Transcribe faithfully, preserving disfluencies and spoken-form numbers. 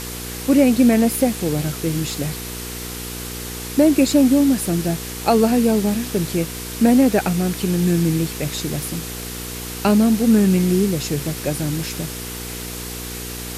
Bu rəngi mənə səhv olaraq vermişlər. Mən qəşəng olmasam da Allaha yalvarırdım ki, mənə də anam kimi möminlik bəxş eləsin. Anam bu möminliyi ilə şöhrət qazanmışdı.